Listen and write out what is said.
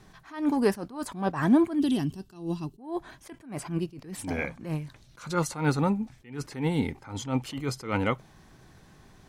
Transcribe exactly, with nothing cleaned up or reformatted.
한국에서도 정말 많은 분들이 안타까워하고 슬픔에 잠기기도 했어요. 네. 네. 카자흐스탄에서는 데니스 텐이 단순한 피겨스타가 아니라